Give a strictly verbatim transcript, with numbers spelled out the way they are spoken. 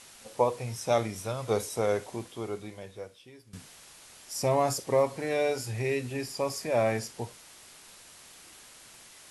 potencializando essa cultura do imediatismo são as próprias redes sociais,